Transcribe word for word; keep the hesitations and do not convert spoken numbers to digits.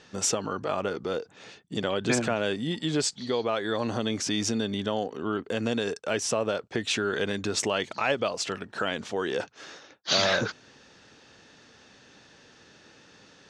in the summer about it, but you know, it just kind of, you, you just go about your own hunting season and you don't, re- and then it, I saw that picture and it just like, I about started crying for you. Uh,